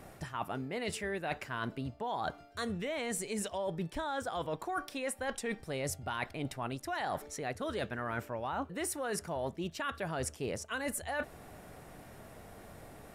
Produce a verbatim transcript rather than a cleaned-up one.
to have a miniature that can't be bought. And this is all because of a court case that took place back in twenty twelve. See, I told you I've been around for a while. This was called the Chapter House case, and it's a